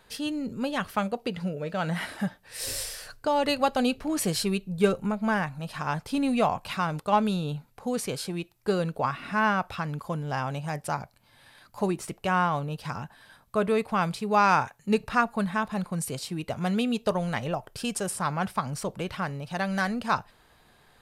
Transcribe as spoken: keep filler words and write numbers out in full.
ที่ไม่อยากฟังก็ปิดหูไว้ก่อนนะก็เรียกว่าตอนนี้ผู้เสียชีวิตเยอะมากๆนะคะที่นิวยอร์กค่ะก็มีผู้เสียชีวิตเกินกว่า ห้าพัน คนแล้วนะคะจากโควิด สิบเก้า นะคะก็ด้วยความที่ว่านึกภาพคน ห้าพัน คนเสียชีวิตอ่ะมันไม่มีตรงไหนหรอกที่จะสามารถฝังศพได้ทันนะคะดังนั้นค่ะ